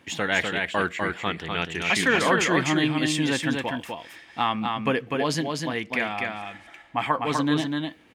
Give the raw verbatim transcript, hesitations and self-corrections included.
You start actually, actually archery, archery hunting, hunting, not just shooting. I started archery, archery hunting, hunting as soon as, as, soon as I turned twelve. Um, um, but it, but it wasn't, wasn't like, like uh, my heart my wasn't, heart in, wasn't it. in it.